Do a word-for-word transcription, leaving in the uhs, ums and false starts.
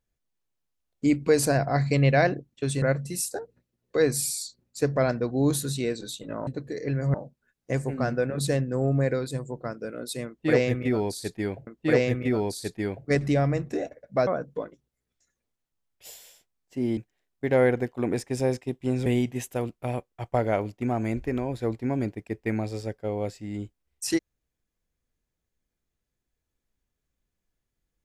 Y pues a, a general, yo soy un artista, pues separando gustos y eso, sino siento que el mejor, Mm, enfocándonos en números, enfocándonos en sí, objetivo, premios, objetivo. en Sí, objetivo, premios, objetivo. objetivamente, Bad, Bad Bunny. Sí, pero a ver, de Colombia, es que sabes que pienso, Fade está ul- a- apagada últimamente, ¿no? O sea, últimamente, ¿qué temas ha sacado así? Sí,